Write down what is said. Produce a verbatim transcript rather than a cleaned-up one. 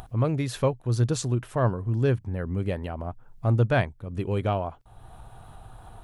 Among these folk was a dissolute farmer who lived near Mugenyama on the bank of the Oigawa.